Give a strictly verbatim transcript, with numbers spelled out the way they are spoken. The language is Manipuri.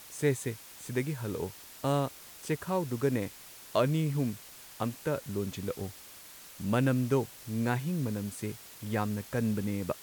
ꯁꯦ ꯁꯦ ꯁꯤꯗꯒꯤ ꯍꯜꯂꯛꯑꯣ ꯑ ꯆꯦꯈꯥꯎꯗꯨꯒꯅꯦ ꯑꯅꯤꯍꯨꯝ ꯑꯝꯇ ꯂꯣꯟꯖꯤꯜꯂꯛꯑꯣ ꯃꯅꯝꯗꯣ ꯉꯥꯍꯤꯡ ꯃꯅꯝꯁꯦ ꯌꯥꯝꯅ ꯀꯟꯕꯅꯦꯕ꯫